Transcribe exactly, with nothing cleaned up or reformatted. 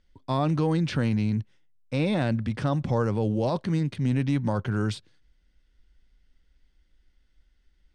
ongoing training, and become part of a welcoming community of marketers